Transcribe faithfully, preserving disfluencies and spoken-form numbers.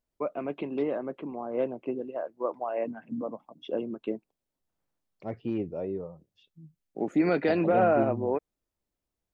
اماكن ليا اماكن معينه كده، ليها اجواء معينه احب اروحها، مش اي مكان. اكيد ايوه. وفي مكان الحاجات بقى دي. بقول